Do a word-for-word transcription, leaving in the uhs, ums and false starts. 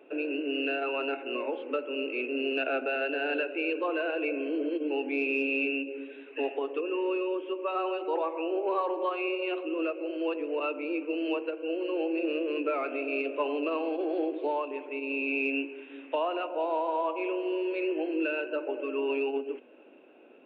منا ونحن عصبة إن أبانا لفي ضلال مبين اقتلوا يوسف أو اطرحوه أرضا يخل لكم وجه أبيكم وتكونوا من بعده قوما صالحين قال قائل منهم لا تقتلوا يوسف